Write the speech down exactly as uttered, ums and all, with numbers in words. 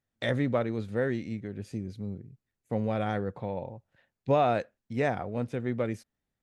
everybody was very eager to see this movie, from what I recall. But yeah, once everybody